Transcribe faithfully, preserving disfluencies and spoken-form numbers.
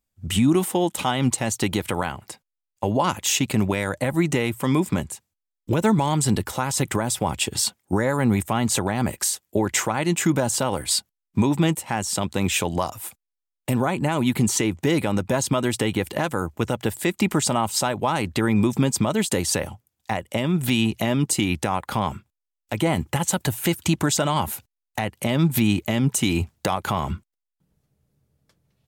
Beautiful, time-tested gift around. A watch she can wear every day for movement. Whether mom's into classic dress watches, rare and refined ceramics, or tried-and-true bestsellers, Movement has something she'll love. And right now, you can save big on the best Mother's Day gift ever with up to fifty percent off site-wide during Movement's Mother's Day sale at M V M T dot com. Again, that's up to fifty percent off at M V M T dot com.